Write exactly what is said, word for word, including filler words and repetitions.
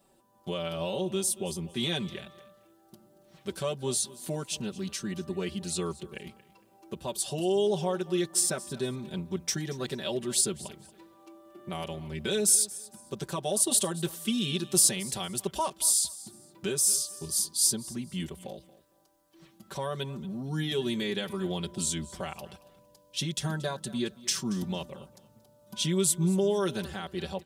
Well, this wasn't the end yet. The cub was fortunately treated the way he deserved to be. The pups wholeheartedly accepted him and would treat him like an elder sibling. Not only this, but the cub also started to feed at the same time as the pups. This was simply beautiful. Carmen really made everyone at the zoo proud. She turned out to be a true mother. She was more than happy to help